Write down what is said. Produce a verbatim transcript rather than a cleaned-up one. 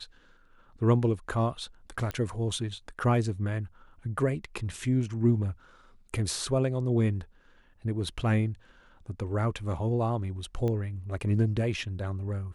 objects. The rumble of carts, the clatter of horses, the cries of men, a great confused rumour came swelling on the wind, and it was plain that the rout of a whole army was pouring like an inundation down the road.